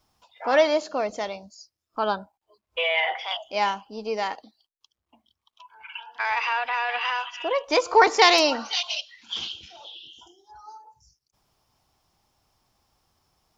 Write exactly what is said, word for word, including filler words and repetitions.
Go to Discord settings. Hold on. Yeah. Yeah, you do that. Alright, how, how, how? Let's go to Discord settings.